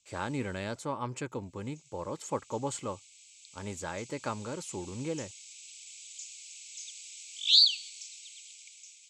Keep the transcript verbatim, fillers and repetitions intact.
ह्या निर्णयाचो आमच्या कंपनीक बरोच फटको बसलो आनी जायते कामगार सोडून गेले.